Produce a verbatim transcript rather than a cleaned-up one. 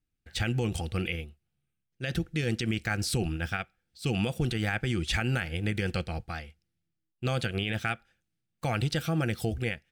ชั้นบนของตนเองและทุกเดือนจะมีการสุ่มนะครับสุ่มว่าคุณจะย้ายไปอยู่ชั้นไหนในเดือนต่อๆไปนอกจากนี้นะครับก่อนที่จะเข้ามาในคุกเนี่ย